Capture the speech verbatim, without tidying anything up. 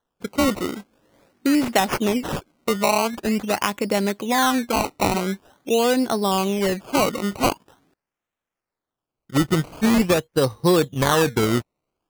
the Kobu. These vestments evolved into the academic long belt gown worn along with hood and top. You can see that the hood nowadays